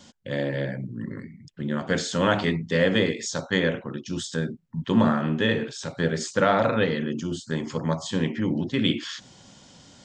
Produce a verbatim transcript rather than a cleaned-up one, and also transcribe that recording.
Eh, quindi una persona che deve saper con le giuste domande, saper estrarre le giuste informazioni più utili